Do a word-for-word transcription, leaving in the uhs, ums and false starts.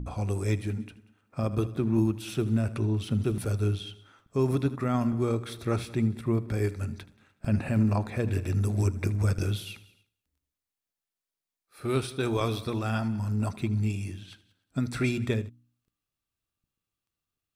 hollow agent, are but the roots of nettles and of feathers, over the groundworks thrusting through a pavement, and hemlock-headed in the wood of weathers. First there was the lamb on knocking knees, and three dead